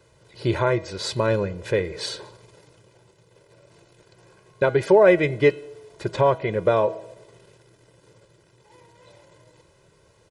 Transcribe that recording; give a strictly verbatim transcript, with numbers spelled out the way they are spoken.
He hides a smiling face. Now, before I even get to talking about